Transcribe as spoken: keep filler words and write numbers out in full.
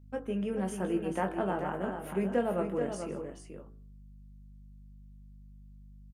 tingui una salinitat elevada fruit de l'evaporació.